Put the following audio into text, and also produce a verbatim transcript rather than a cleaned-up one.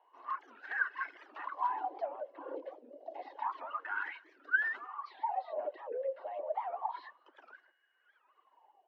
Wild dog. He's a tough little guy. There's no time to be playing with animals.